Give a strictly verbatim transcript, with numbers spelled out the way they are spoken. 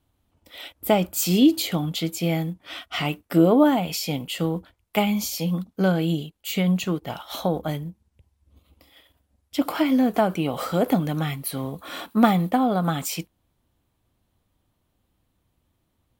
在极穷之间，还格外显出甘心乐意捐助的厚恩。这快乐到底有何等的满足，满到了马其